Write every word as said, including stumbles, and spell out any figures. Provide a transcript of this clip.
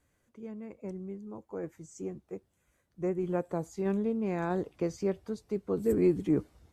Tiene el mismo coeficiente de dilatación lineal que ciertos tipos de vidrio.